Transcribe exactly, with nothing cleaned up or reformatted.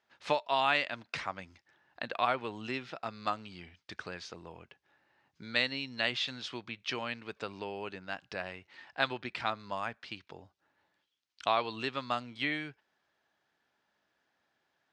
For I am coming, and I will live among you, declares the Lord. Many nations will be joined with the Lord in that day, and will become my people. I will live among you,